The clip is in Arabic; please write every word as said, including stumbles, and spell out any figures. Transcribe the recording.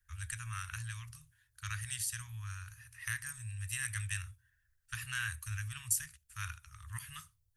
قبل كده مع اهلي برضه. كانوا رايحين يشتروا آه، حاجه من مدينه جنبنا، فاحنا كنا راكبين الموتوسيكل فروحنا.